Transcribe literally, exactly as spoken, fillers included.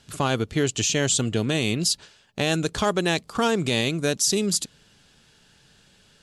Five appears to share some domains, and the Carbonac crime gang that seems to